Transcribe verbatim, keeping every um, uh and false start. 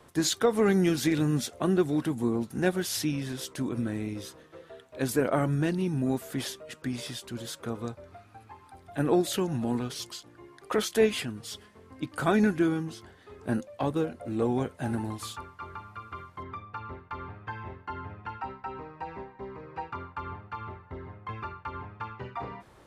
Discovering New Zealand's underwater world never ceases to amaze, as there are many more fish species to discover, and also mollusks, crustaceans, echinoderms and other lower animals.